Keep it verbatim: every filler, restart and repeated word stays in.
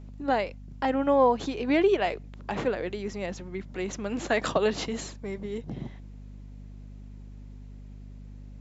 like I don't know he really like I feel like really use me as a replacement psychologist maybe